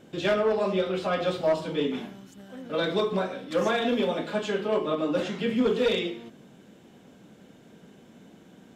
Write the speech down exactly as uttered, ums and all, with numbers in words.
The general on the other side just lost a baby. They're like, look, my, you're my enemy, I want to cut your throat, but I'm going to let you give you a day